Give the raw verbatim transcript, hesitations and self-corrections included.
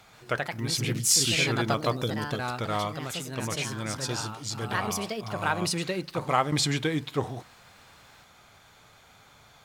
Tak, tak myslím, že víc slyšeli na ta témata, která ta mladší generace zvedá. Právě myslím, že to je i trochu. Právě myslím, že to je i trochu